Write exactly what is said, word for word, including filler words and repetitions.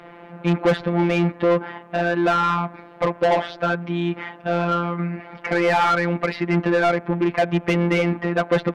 In questo momento eh, la proposta di eh, creare un Presidente della Repubblica dipendente da questo